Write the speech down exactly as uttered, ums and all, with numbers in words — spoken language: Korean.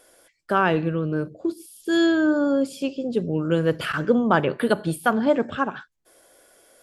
알기로는 코스식인지 모르는데 다금발이요. 그러니까 비싼 회를 팔아.